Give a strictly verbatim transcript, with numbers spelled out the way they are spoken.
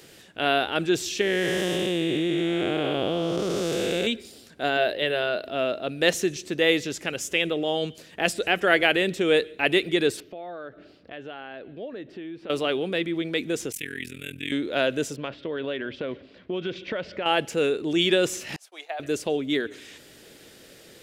Uh, I'm just sharing. Uh, and a, a, a message today is just kind of standalone. As to, after I got into it, I didn't get as far as I wanted to, so I was like, well, maybe we can make this a series and then do uh, This Is My Story later. So we'll just trust God to lead us as we have this whole year.